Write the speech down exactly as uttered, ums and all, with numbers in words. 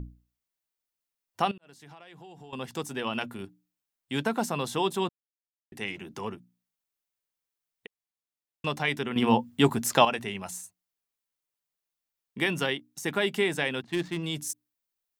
単なる支払い方法の一つではなく、豊かさの象徴とされているドルのタイトルにもよく使われています。現在、世界経済の中心に位置する